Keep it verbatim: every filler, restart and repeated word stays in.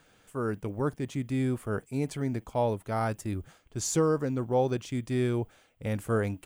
for the work that you do, for answering the call of God to to serve in the role that you do, and for